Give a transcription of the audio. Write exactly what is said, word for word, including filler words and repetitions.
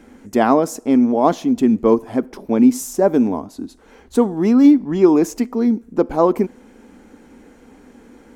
Dallas and Washington both have twenty-seven losses. So really, realistically, the Pelicans